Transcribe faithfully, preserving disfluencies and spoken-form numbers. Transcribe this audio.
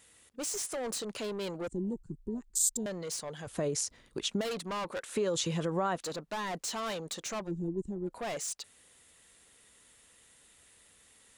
Missus Thornton came in with a look of black sternness on her face, which made Margaret feel she had arrived at a bad time to trouble her with her request.